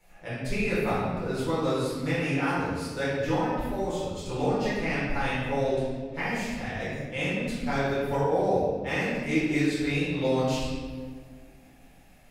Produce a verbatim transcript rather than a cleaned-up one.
And Tearfund, as well as many others, they've joined forces to launch a campaign called hashtag End COVID for All, and it is being launched